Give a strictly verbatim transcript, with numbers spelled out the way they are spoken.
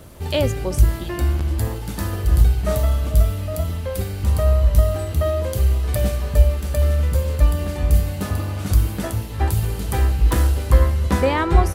es positivo. Veamos